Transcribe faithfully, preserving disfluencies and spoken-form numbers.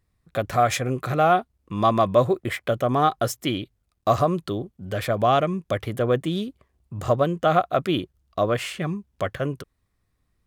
कथाशृङ्खला मम बहु इष्टतमा अस्ति अहं तु दशवारं पठितवती भवन्तः अपि अवश्यं पठन्तु